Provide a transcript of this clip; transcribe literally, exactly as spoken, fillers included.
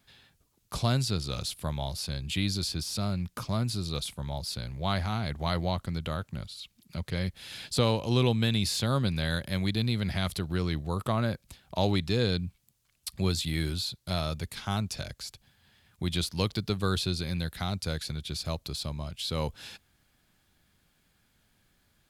cleanses us from all sin. Jesus, his son, cleanses us from all sin. Why hide? Why walk in the darkness? Okay, so a little mini sermon there, and we didn't even have to really work on it. All we did was use uh, the context. We just looked at the verses in their context, and it just helped us so much. So